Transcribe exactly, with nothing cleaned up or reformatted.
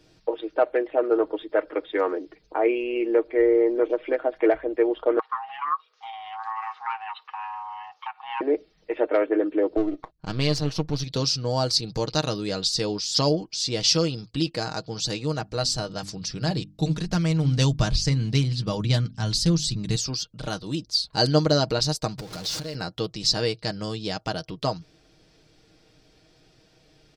o se está pensando en opositar próximamente. Ahí lo que nos refleja es que la gente busca unos medios és a través de l'empleo públic. A més, als opositors no els importa reduir el seu sou si això implica aconseguir una plaça de funcionari. Concretament, un deu per cent d'ells veurien els seus ingressos reduïts. El nombre de places tampoc els frena, tot i saber que no hi ha per a tothom.